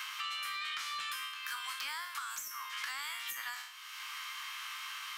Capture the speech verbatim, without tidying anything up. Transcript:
Kemudian masukkan